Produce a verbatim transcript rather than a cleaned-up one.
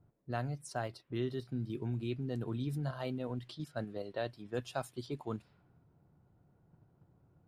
Lange Zeit bildeten die umgebenden Olivenhaine und Kiefernwälder die wirtschaftliche Grundlage.